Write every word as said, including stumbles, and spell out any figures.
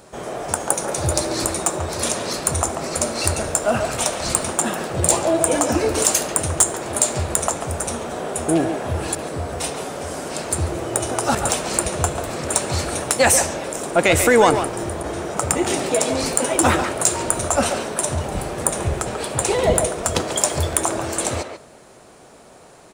Yes. Okay, free one. This is getting exciting. Good.